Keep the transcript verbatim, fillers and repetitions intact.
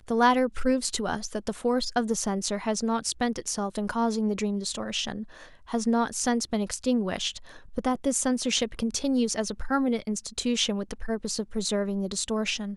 The latter proves to us that the force of the censor has not spent itself in causing the dream distortion, has not since been extinguished, but that this censorship continues as a permanent institution with the purpose of preserving the distortion.